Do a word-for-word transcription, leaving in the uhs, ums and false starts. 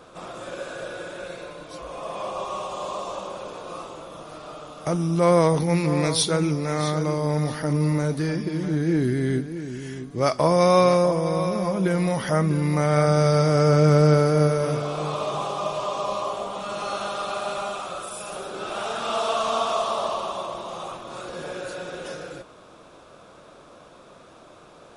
اللهم صل على محمد وآل محمد.